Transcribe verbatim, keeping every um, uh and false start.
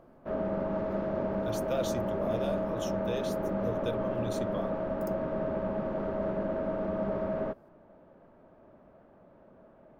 Està situada al sud-est del terme municipal.